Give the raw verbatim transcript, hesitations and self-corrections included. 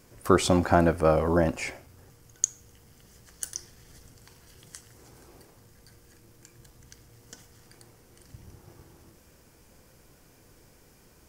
for some kind of a wrench.